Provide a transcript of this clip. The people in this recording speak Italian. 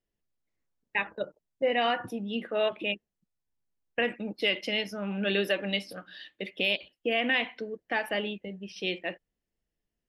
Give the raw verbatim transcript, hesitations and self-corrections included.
Esatto, però ti dico che pra- cioè, ce ne sono, non le usa più nessuno, perché Siena è tutta salita e discesa.